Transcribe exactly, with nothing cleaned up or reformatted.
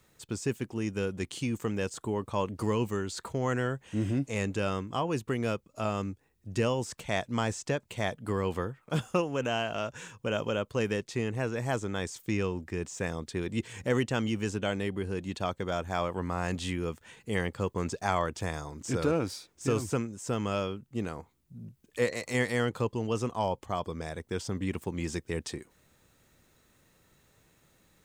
specifically the the cue from that score called Grover's Corner. Mm-hmm. And um, I always bring up um, Del's cat, my stepcat Grover, when I uh, when I when I play that tune. Has it has a nice feel good sound to it. You, every time you visit our neighborhood, you talk about how it reminds you of Aaron Copland's Our Town. So, it does. So yeah. some some uh you know, Aaron Copland wasn't all problematic. There's some beautiful music there too.